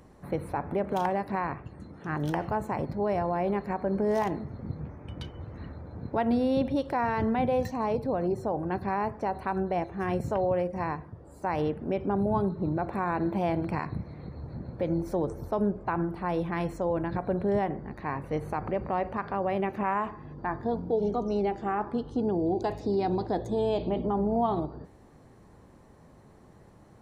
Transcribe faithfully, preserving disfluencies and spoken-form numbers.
เสร็จสับเรียบร้อยแล้วค่ะหั่นแล้วก็ใส่ถ้วยเอาไว้นะคะเพื่อนๆวันนี้พี่การไม่ได้ใช้ถั่วลิสงนะคะจะทำแบบไฮโซเลยค่ะใส่เม็ดมะม่วงหิมพานต์แทนค่ะเป็นสูตรส้มตำไทยไฮโซนะคะเพื่อนๆนะคะเสร็จสับเรียบร้อยพักเอาไว้นะคะเครื่องปรุงก็มีนะคะพริกขี้หนูกระเทียมมะเขือเทศเม็ดมะม่วง